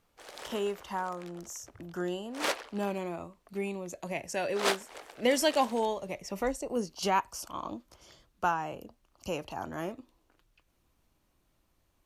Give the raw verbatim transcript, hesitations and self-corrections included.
Cave Town's green. No, no, no. Green was... Okay, so it was... There's like a whole... Okay, so first it was Jack's Song by Cave Town, right?